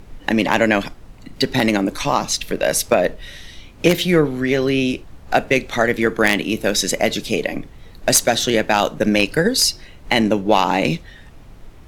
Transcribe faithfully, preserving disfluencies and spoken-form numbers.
I mean, I don't know, depending on the cost for this, but if you're really, a big part of your brand ethos is educating, especially about the makers and the why,